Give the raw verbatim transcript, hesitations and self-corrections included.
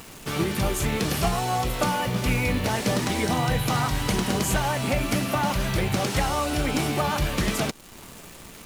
回頭是方發現大國已開花，拳頭殺氣軟化，眉頭有了牽掛。